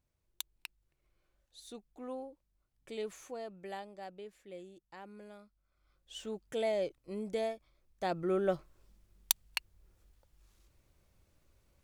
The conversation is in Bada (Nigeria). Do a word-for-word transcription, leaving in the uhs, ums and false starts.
Suklu klefue blanga be flei amlan sukle nde tableau lo.